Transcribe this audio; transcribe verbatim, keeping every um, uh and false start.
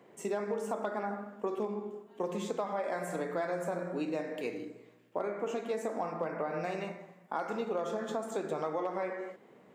শ্রীরামপুর ছাপাখানা প্রথম প্রতিষ্ঠিত হয় অ্যান্সার হবে কয়ের অ্যান্সার উইলিয়াম ক্যারি। পরের প্রশ্ন কি আছে ওয়ান পয়েন্ট ওয়ান নাইনে আধুনিক রসায়ন শাস্ত্রের জনক বলা হয়